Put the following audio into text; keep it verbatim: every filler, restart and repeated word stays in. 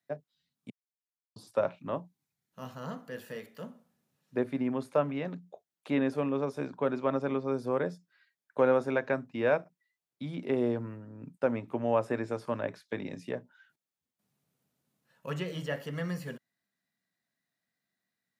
y estar, ¿no? Ajá, perfecto. Definimos también cu- quiénes son los ase- cuáles van a ser los asesores, cuál va a ser la cantidad y em, también cómo va a ser esa zona de experiencia. Oye, y ya que me mencionas